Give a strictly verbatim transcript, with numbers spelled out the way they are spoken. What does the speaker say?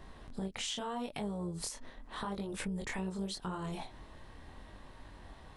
like shy elves hiding from the traveler's eye.